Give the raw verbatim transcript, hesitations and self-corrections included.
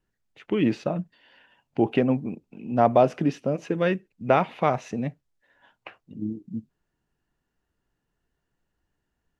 Tipo isso, sabe? Porque no- na base cristã você vai dar a face, né? E-